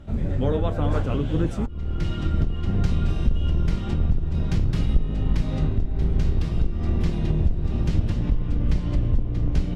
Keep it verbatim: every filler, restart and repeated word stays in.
বড় বাস আমরা চালু করেছি।